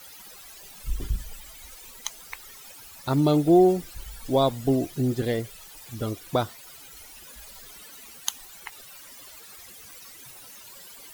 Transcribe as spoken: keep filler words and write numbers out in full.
Amango wa bo ndrɛ dan kpa.